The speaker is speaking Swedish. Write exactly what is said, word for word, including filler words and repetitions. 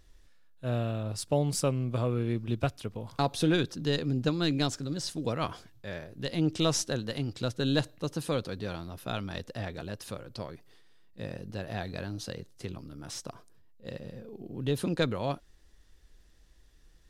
Eh, sponsen behöver vi bli bättre på. Absolut, det, men de är ganska de är svåra. Eh, det enklaste eller det enklaste, lättaste företaget att göra en affär med är ett ägarlett företag eh, där ägaren säger till om det mesta. Eh, och det funkar bra.